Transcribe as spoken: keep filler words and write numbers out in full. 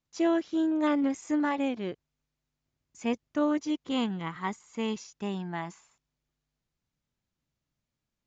貴重品が盗まれる窃盗事件が発生しています。